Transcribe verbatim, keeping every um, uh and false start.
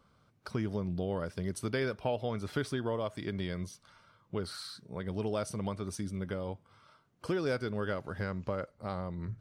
Cleveland lore, I think. It's the day that Paul Hoynes officially wrote off the Indians with like a little less than a month of the season to go. Clearly that didn't work out for him, but um,